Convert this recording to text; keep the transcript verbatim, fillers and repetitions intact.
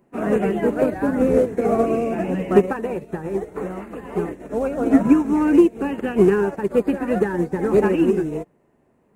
C'est pas l'air, ça, hein? Non. Io voli per... No, c'était plus dans, non, ça arrive.